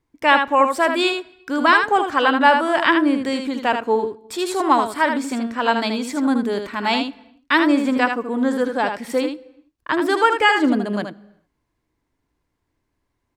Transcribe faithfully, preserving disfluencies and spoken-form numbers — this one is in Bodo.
काफर्सआदि गोबां कल खालामब्लाबो आंनि दै फिल्टारखौ थि समाव सार्भिसिं खालामनायनि सोमोन्दो थानाय आंनि जिंगाफोरखौ नोजोर होआखिसै, आं जोबोद गाज्रि मोनदोंमोन।